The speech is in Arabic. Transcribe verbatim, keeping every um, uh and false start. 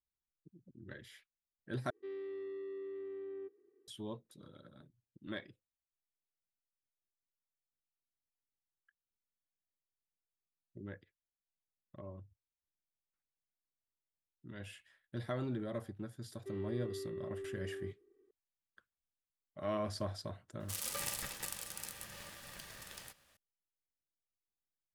ماشي. الحاجة أصوات آه، مائي. مائي. اه. ماشي. الحيوان اللي بيعرف يتنفس تحت المية بس ما بيعرفش يعيش فيه. اه صح صح تمام.